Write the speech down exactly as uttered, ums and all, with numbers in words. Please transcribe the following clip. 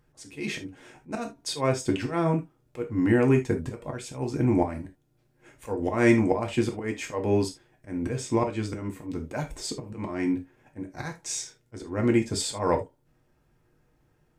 intoxication, not so as to drown, but merely to dip ourselves in wine. For wine washes away troubles and dislodges them from the depths of the mind and acts as a remedy to sorrow.